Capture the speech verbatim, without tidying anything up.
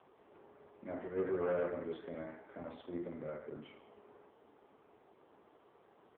And after they arrive, I'm just going to kind of sweep them backwards.